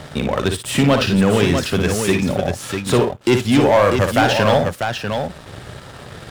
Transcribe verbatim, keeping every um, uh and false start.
anymore. There's too much There's noise, too much for, the noise for the signal. So if you are a professional, professional